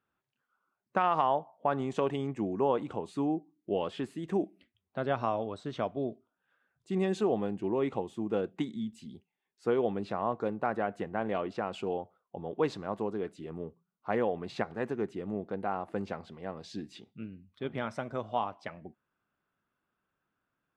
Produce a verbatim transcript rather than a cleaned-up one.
大家好，欢迎收听乳酪一口酥，我是 C 兔。大家好，我是小布。今天是我们乳酪一口酥的第一集，所以我们想要跟大家简单聊一下说我们为什么要做这个节目，还有我们想在这个节目跟大家分享什么样的事情。嗯，就是平常上课话讲不